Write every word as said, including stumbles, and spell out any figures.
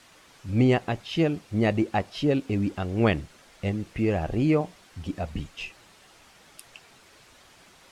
Mia achiel nyadi achiel ewi ang'wen en piero ariyo gi abich.